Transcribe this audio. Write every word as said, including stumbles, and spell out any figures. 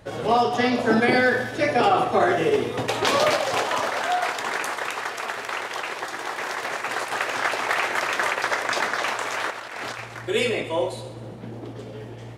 Paul Chang for Mayor kickoff party. Good evening, folks.